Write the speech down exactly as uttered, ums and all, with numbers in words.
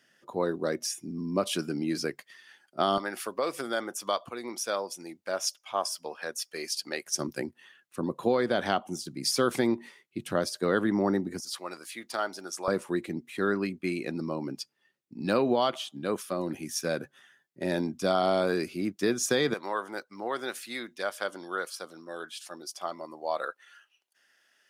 McCoy writes much of the music. Um, and for both of them, it's about putting themselves in the best possible headspace to make something. For McCoy, that happens to be surfing. He tries to go every morning because it's one of the few times in his life where he can purely be in the moment. No watch, no phone, he said. And uh, he did say that more than, more than a few Def Heaven riffs have emerged from his time on the water.